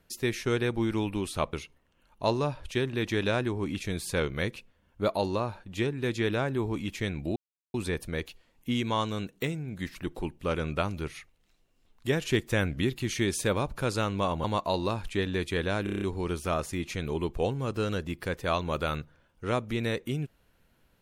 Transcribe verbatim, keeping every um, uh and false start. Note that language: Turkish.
İşte şöyle buyurulduğu sabır, Allah Celle Celaluhu için sevmek ve Allah Celle Celaluhu için buğz etmek, imanın en güçlü kulplarındandır. Gerçekten bir kişi sevap kazanma ama Allah Celle Celaluhu rızası için olup olmadığını dikkate almadan, Rabbine in